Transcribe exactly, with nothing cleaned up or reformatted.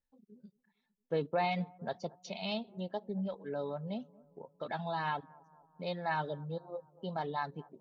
Về brand nó chặt chẽ như các thương hiệu lớn ấy của cậu đang làm, nên là gần như khi mà làm thì cũng